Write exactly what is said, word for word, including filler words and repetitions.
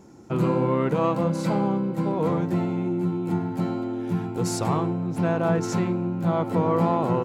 Lord, a song for thee. The songs that I sing are for all